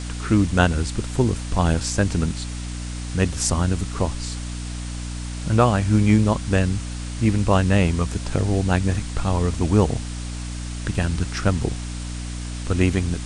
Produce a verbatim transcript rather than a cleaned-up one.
crude manners but full of pious sentiments, made the sign of the cross. And I, who knew not then, even by name, of the terrible magnetic power of the will, began to tremble, believing that